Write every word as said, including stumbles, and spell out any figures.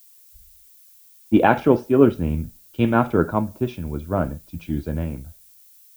The actual Steelers name came after a competition was run to choose a name.